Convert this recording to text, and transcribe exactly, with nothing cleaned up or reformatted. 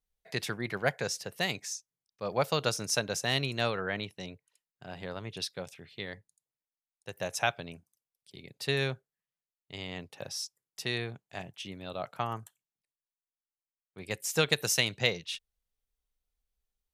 to redirect us to thanks, but Webflow doesn't send us any note or anything. Uh, here, let me just go through here that that's happening. Keegan two and test two at gmail dot com. We get still get the same page.